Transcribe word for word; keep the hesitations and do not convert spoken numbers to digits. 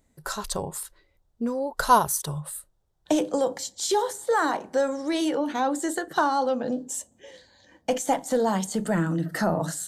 cut off nor cast off. It looks just like the real Houses of Parliament, except a lighter brown, of course.